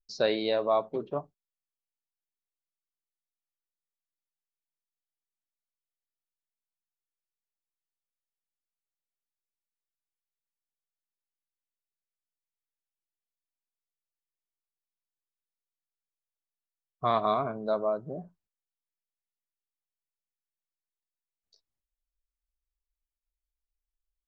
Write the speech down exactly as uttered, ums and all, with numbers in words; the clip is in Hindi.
सही है, अब आप पूछो। हाँ हाँ, अहमदाबाद है।